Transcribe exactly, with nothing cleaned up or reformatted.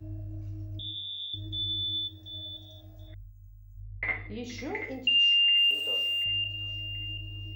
Еще интересно.